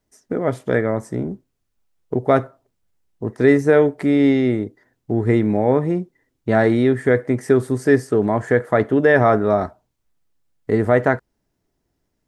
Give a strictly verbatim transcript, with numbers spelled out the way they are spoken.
Eu acho legal assim. O quatro, o três é o que o rei morre. E aí o Shrek tem que ser o sucessor. Mas o Shrek faz tudo errado lá. Ele vai tacar.